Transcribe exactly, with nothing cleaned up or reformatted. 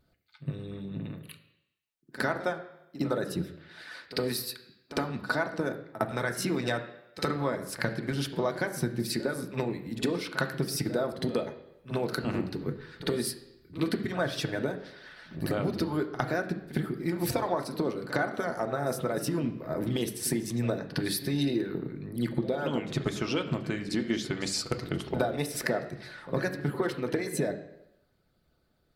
карта и нарратив. То есть там карта от нарратива не отрывается. Когда ты бежишь по локации, ты всегда ну, идешь как-то всегда туда. Ну вот как mm-hmm. будто бы. То есть, ну ты понимаешь, чем я, да? Как да. будто бы, а когда ты и во втором акте тоже карта, она с нарративом вместе соединена, то есть ты никуда. Ну типа сюжетно ты двигаешься вместе с картой, условно. Да, вместе с картой. Но когда ты приходишь на третий акт,